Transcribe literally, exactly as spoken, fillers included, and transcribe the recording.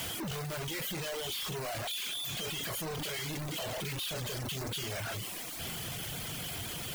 remengué fidel als croats, tot i que fou traït pel príncep d'Antioquia.